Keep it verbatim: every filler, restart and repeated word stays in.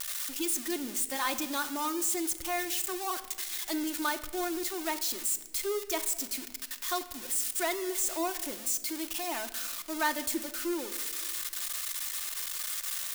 for his goodness, that I did not long since perish for want, and leave my poor little wretches, too destitute, helpless, friendless orphans, to the care, or rather to the cruel